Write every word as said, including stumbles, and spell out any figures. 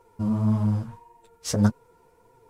Hmm, senang.